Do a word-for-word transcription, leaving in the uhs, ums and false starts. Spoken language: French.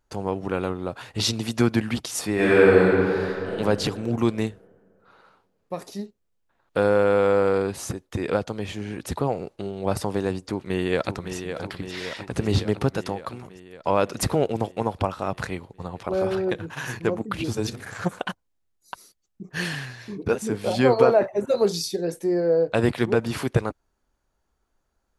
Attends, bah, oulala, oulala. J'ai une vidéo de lui qui se fait, euh, on va dire, moulonner. Par qui? Euh, c'était. Attends, mais je, je- tu sais quoi, on, on va s'enlever la vidéo. Mais attends, mais c'est une dinguerie. Attends, mais j'ai mes potes, attends, comment. Oh, attends, tu sais quoi, on en, on en reparlera après, gros. On en Ouais, reparlera ouais, après. ouais, je, je Il y a m'en beaucoup doute, de je choses à dire. sais. Putain, ce vieux Franchement, ouais, bab. la Casa, moi, j'y suis resté. euh, Avec le baby-foot à l'intérieur.